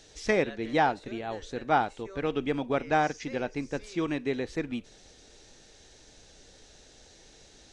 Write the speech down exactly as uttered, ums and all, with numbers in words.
Serve gli altri, ha osservato, però dobbiamo guardarci dalla tentazione del servizio.